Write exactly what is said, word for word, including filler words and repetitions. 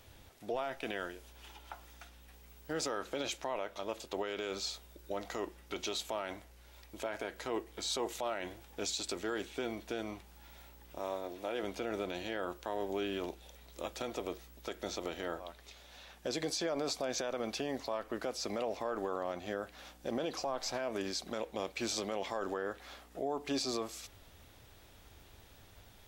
blacken area. Here's our finished product. I left it the way it is. One coat did just fine. In fact, that coat is so fine, it's just a very thin, thin, uh, not even thinner than a hair, probably a tenth of a thickness of a hair. As you can see on this nice adamantine clock, we've got some metal hardware on here, and many clocks have these metal, uh, pieces of metal hardware or pieces of